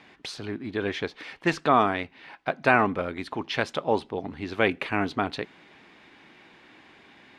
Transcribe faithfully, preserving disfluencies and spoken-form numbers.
absolutely delicious. This guy at D'Arenberg, he's called Chester Osborne. He's a very charismatic